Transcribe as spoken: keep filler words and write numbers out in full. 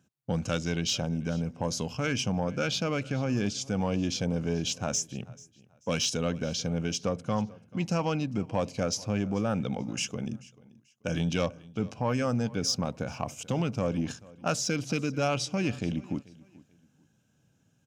منتظر شنیدن پاسخهای شما در شبکه‌های اجتماعی شنوشت هستیم. با اشتراک در شنوشت دات کام می توانید به پادکست های بلند ما گوش کنید. در اینجا به پایان قسمت هفتم تاریخ از سلسله درس های خیلی کود